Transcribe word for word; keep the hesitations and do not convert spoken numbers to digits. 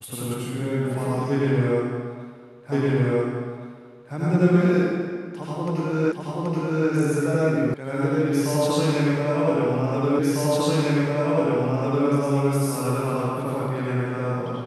Bu sırada çünkü Faruk'a geliyor, geliyor. Hem de böyle tatlı, tatlı lezzetler yiyor. Genelde bir salçalı yemekler var ya, onlarda bir salçalı yemekler var ya, onlarda biraz daha böyle sade, farklı farklı yemekler var.